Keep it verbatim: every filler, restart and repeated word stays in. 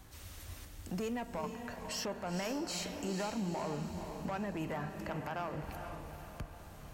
Dina poc, sopa menys i dorm molt. Bona vida, camperol.